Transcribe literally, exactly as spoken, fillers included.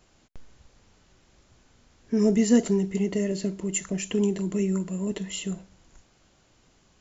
ну обязательно передай разработчикам что они долбоебы вот и все